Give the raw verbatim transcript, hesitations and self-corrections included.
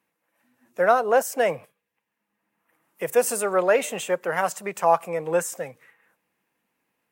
They're not listening. If this is a relationship, there has to be talking and listening.